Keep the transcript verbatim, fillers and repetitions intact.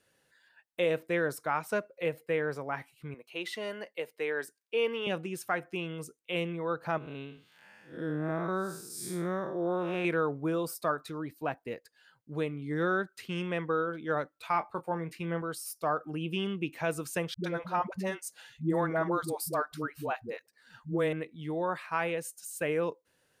If there's gossip, if there's a lack of communication, if there's any of these five things in your company, sooner or later will start to reflect it. When your team member, your top performing team members start leaving because of sanction incompetence, your numbers will start to reflect it. When your highest sale